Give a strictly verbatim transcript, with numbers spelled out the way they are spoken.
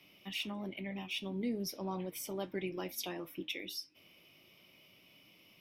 National and international news along with celebrity lifestyle features.